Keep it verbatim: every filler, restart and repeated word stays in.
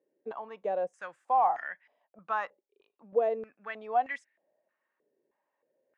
can only get us so far. But when when you understand